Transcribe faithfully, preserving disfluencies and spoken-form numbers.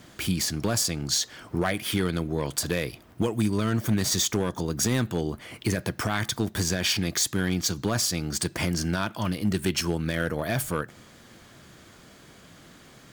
peace and blessings right here in the world today. What we learn from this historical example is that the practical possession experience of blessings depends not on individual merit or effort,